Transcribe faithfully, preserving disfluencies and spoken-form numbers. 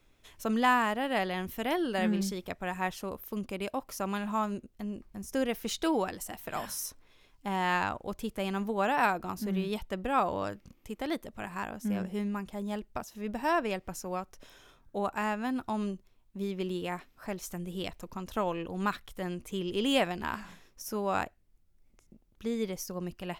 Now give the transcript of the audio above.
som lärare eller en förälder mm. vill kika på det här, så funkar det också. Man vill ha en, en, en större förståelse för oss eh, och titta genom våra ögon, så mm. är det jättebra att titta lite på det här och se mm. hur man kan hjälpas. För vi behöver hjälpas åt, och även om vi vill ge självständighet och kontroll och makten till eleverna, så blir det så mycket lättare